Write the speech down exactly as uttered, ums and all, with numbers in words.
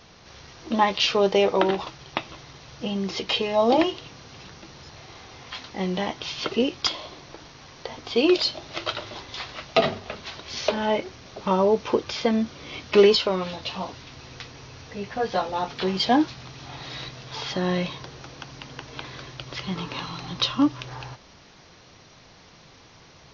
make sure they're all in securely. And that's it. That's it. So I will put some glitter on the top because I love glitter. So it's going to go on the top.